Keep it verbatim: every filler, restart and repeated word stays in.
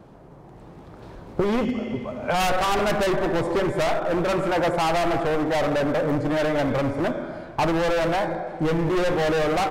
ഈ കാണുന്ന type questions എൻട്രൻസിനൊക്കെ സാധാരണ ചോദിക്കാറുണ്ട്, എഞ്ചിനീയറിംഗ് എൻട്രൻസിനും അതുപോലെ തന്നെ എം ബി എ പോലെയുള്ള